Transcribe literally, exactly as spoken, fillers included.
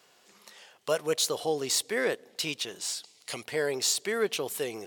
but which the Holy Spirit teaches, comparing spiritual things